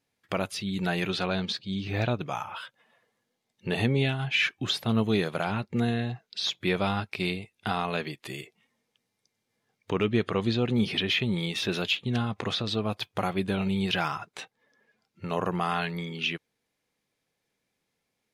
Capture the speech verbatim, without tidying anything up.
prací na jeruzalémských hradbách. Nehemiáš ustanovuje vrátné, zpěváky a levity. Po době provizorních řešení se začíná prosazovat pravidelný řád, normální život.